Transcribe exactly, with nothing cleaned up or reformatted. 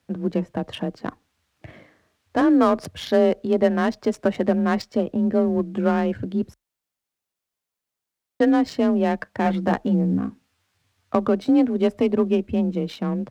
dwudziesta trzecia. Ta noc przy jedenaście sto siedemnaście Inglewood Drive Gibson zaczyna się jak każda inna. O godzinie dwudziestej drugiej pięćdziesiąt